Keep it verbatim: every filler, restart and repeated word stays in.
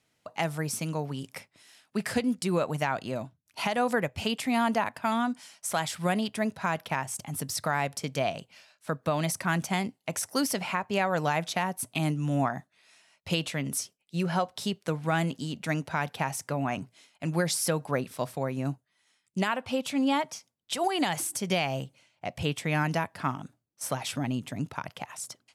every single week. We couldn't do it without you. Head over to patreon.com slash run eat drink podcast and subscribe today for bonus content, exclusive happy hour live chats, and more. Patrons, you help keep the Run, Eat, Drink podcast going, and we're so grateful for you. Not a patron yet? Join us today at patreon.com slash run eat drink podcast.